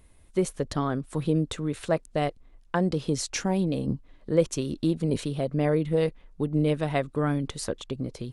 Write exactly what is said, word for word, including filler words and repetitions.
This the time for him to reflect that, under his training, Letty, even if he had married her, would never have grown to such dignity.